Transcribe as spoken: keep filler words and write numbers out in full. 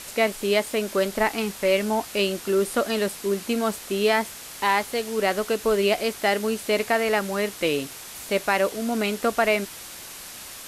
García se encuentra enfermo e incluso en los últimos días ha asegurado que podría estar muy cerca de la muerte. Se paró un momento para